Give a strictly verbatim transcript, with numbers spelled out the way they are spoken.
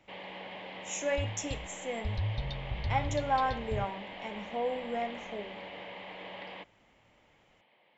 Shui Tit-Sin, Angela Leong and Ho Yuen Hoe.